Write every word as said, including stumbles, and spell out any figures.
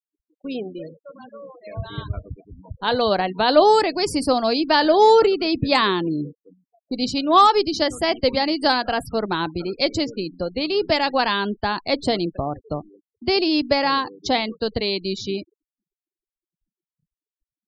Quindi, allora, il valore, questi sono i valori dei piani. Qui dice i nuovi diciassette piani zona trasformabili e c'è scritto delibera quaranta e c'è l'importo. Delibera centotredici.